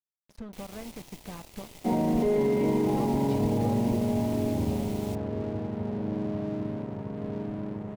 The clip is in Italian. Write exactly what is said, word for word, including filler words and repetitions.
verso un torrente seccato.